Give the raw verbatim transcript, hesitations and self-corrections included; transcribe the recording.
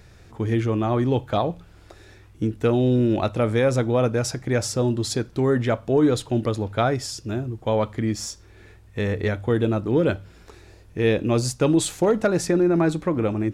regional e local. Então, através agora dessa criação do setor de apoio às compras locais, né, do qual a Cris é, é a coordenadora, é, nós estamos fortalecendo ainda mais o programa, né?